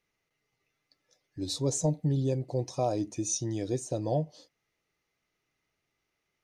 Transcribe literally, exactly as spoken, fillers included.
Le soixante millième contrat a été signé récemment